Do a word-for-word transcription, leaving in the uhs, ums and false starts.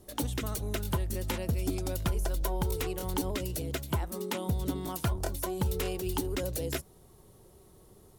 مش معقول تركة تركة irreplaceable. He don't know it yet. Have him blown on my phone. See, baby, you the best.